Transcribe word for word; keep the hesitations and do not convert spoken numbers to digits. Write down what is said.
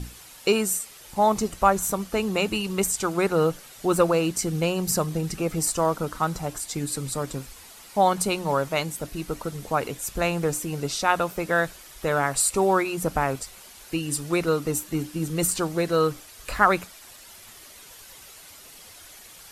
is haunted by something. Maybe Mister Riddle was a way to name something to give historical context to some sort of haunting or events that people couldn't quite explain. They're seeing the shadow figure. There are stories about these Riddle, this, these, these Mister Riddle characters